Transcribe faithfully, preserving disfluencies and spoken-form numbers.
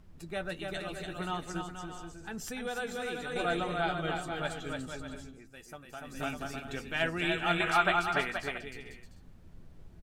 Together, you get lots of different answers and see where those lead. What I love about emergency questions is they sometimes seem to be very unexpected.